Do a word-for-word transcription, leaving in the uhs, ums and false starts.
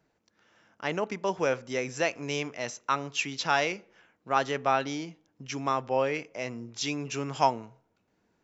I know people who have the exact name as Ang Chwee Chai Rajabali Jumabhoy and Jing Jun Hong